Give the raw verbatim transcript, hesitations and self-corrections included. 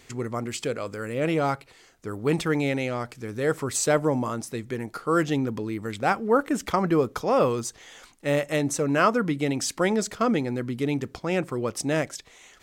would have understood, oh, they're in Antioch, they're wintering in Antioch, they're there for several months, they've been encouraging the believers. That work has come to a close, and, and so now they're beginning, spring is coming, and they're beginning to plan for what's next.